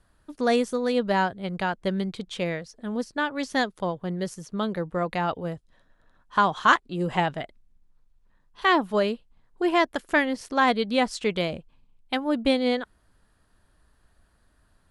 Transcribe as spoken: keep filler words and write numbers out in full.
lazily about and got them into chairs, and was not resentful when Missus Munger broke out with, "How hot you have it!" "Have we? We had the furnace lighted yesterday, and we've been in